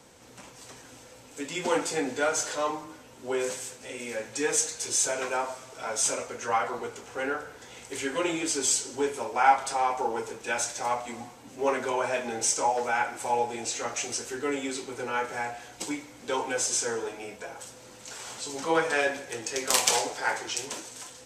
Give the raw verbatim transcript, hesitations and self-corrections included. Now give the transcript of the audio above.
The D one ten does come with a, a disk to set it up, uh, set up a driver with the printer. If you're going to use this with a laptop or with a desktop, you want to go ahead and install that and follow the instructions. If you're going to use it with an iPad, we don't necessarily need that. So we'll go ahead and take off all the packaging.